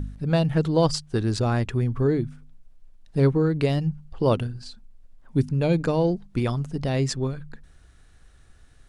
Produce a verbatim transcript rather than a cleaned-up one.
the men had lost the desire to improve. They were again plodders, with no goal beyond the day's work.